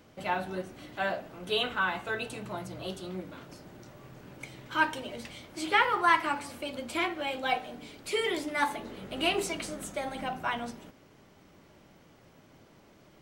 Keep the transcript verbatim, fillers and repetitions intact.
Cavs with a game high thirty-two points and eighteen rebounds. Hockey news. The Chicago Blackhawks defeated the Tampa Bay Lightning two to nothing in Game six of the Stanley Cup Finals